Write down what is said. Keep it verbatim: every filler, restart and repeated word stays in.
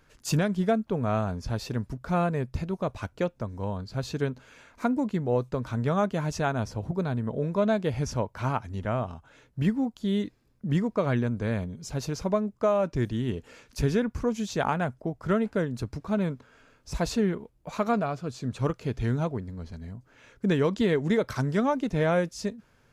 지난 기간 동안 사실은 북한의 태도가 바뀌었던 건 사실은 한국이 뭐 어떤 강경하게 하지 않아서 혹은 아니면 온건하게 해서가 아니라 미국이 미국과 관련된 사실 서방 국가들이 제재를 풀어주지 않았고 그러니까 이제 북한은 사실 화가 나서 지금 저렇게 대응하고 있는 거잖아요. 근데 여기에 우리가 강경하게 대하지